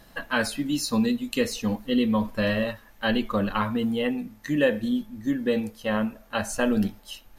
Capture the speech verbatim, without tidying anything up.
A suivi son éducation élémentaire à l'école arménienne Gulabi Gulbenkian à Salonique.